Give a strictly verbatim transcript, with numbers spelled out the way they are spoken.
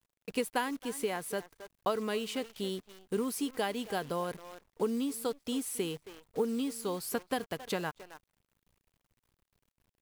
پاکستان کی سیاست اور معیشت کی روسی کاری کا دور انیس سو تیس سے انیس سو ستر تک چلا۔